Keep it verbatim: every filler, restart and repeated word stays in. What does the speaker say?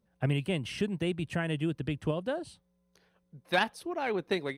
I mean, again, shouldn't they be trying to do what the Big twelve does? That's what I would think. Like,